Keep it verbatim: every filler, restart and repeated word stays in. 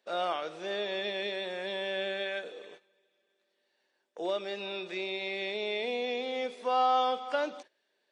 أعذر ومن ذي فاقة